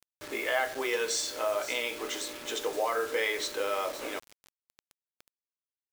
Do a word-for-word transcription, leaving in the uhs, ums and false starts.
the aqueous uh, ink, which is just a water-based, uh, you know,